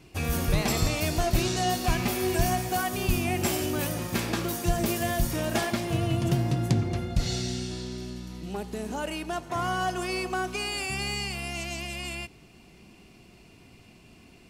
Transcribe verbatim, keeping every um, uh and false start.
මට හරිම පාළුයි මගේ